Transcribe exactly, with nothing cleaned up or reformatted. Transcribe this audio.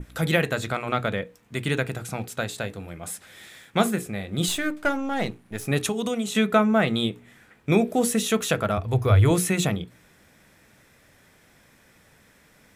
限られた時間の中でできるだけたくさんお伝えしたいと思います。まずですね、にしゅうかんまえですね、ちょうどにしゅうかんまえに濃厚接触者から僕は陽性者に